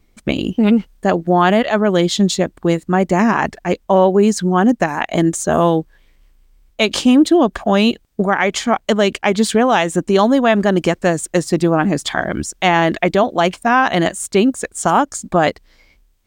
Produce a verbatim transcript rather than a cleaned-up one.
me mm-hmm. that wanted a relationship with my dad. I always wanted that. And so it came to a point where I try, like, I just realized that the only way I'm going to get this is to do it on his terms. And I don't like that. And it stinks. It sucks. But